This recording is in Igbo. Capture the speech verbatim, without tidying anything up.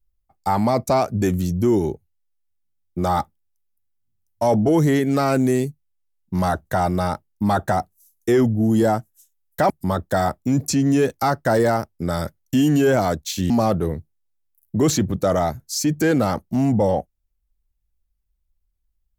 amata Davido na ọ bụghị naanị maka na maka egwu ya kama maka ntinye aka ya na inyeghachi mmadụ gosipụtara site na mbọ